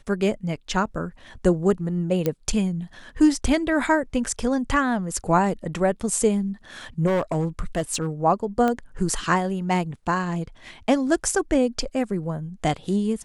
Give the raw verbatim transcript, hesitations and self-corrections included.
Forget Nick Chopper, the woodman made of tin, whose tender heart thinks killing time is quite a dreadful sin, nor old Professor Wogglebug, who's highly magnified, and looks so big to everyone that he is